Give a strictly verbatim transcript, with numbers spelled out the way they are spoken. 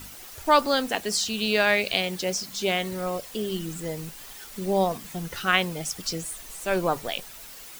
problems at the studio and just general ease and warmth and kindness, which is so lovely.